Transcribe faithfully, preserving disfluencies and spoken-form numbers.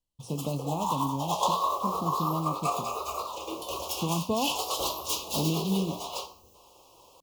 Sur cette base-là, d'améliorer tout le fonctionnement de l'entreprise. Sur un port, on est venu